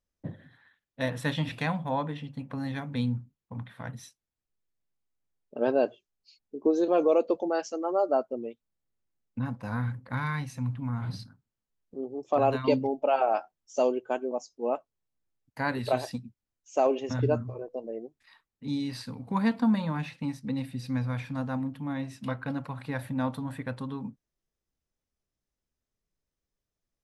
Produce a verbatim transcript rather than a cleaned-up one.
É, se a gente quer um hobby, a gente tem que planejar bem como que faz. É verdade. Inclusive agora eu tô começando a nadar também. Nadar, ah, isso é muito massa. Uhum, falaram Nadar, é que é um- bom para saúde cardiovascular cara, e isso para sim. saúde Aham. respiratória também, né? Isso. O correr também, eu acho que tem esse benefício, mas eu acho nadar muito mais bacana porque afinal tu não fica todo